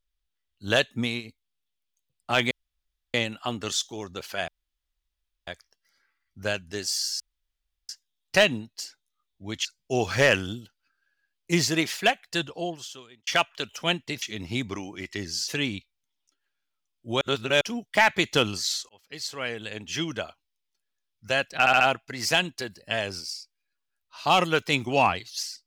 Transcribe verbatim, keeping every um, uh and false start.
Let me again underscore the fact that this tent, which ohel, is reflected also in chapter twenty. In Hebrew, it is three, where there are two capitals of Israel and Judah that are presented as harloting wives,